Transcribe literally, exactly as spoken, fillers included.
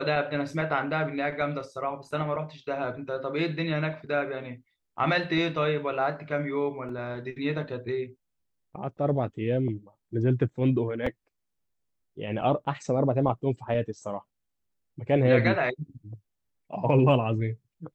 دهب دي انا سمعت عن دهب ان هي جامده الصراحه، بس انا ما رحتش دهب. انت طب ايه الدنيا هناك في دهب يعني؟ عملت ايه طيب؟ ولا قعدت كام يوم؟ ولا دنيتك كانت ايه؟ قعدت اربع ايام، نزلت في فندق هناك. يعني أر... احسن اربع ايام قعدتهم في حياتي الصراحه. مكان يا هادي. جدع. اه والله العظيم.